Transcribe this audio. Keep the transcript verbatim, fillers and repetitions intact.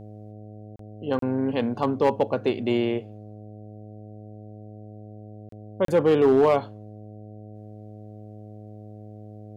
ยังเห็นทำตัวปกติดีก็จะไปรู้อ่ะ